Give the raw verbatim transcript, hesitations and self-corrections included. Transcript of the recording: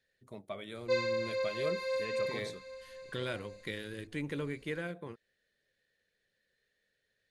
con pabellón español. Derecho a que, corso. Claro, que trinque lo que quiera con